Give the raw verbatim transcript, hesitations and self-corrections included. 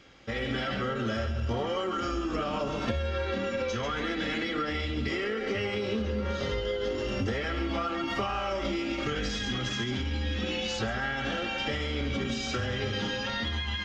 They never let poor Rudolph join in any reindeer games. Then one foggy Christmas Eve, Santa came to say,